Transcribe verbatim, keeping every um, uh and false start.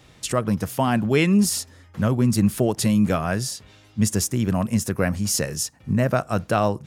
Struggling to find wins. No wins in fourteen, guys. Mister Steven on Instagram, he says, never a dull